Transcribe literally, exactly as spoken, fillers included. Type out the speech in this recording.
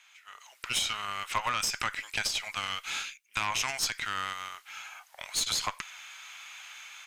En plus, enfin euh, voilà, c'est pas qu'une question de d'argent, c'est que on, ce sera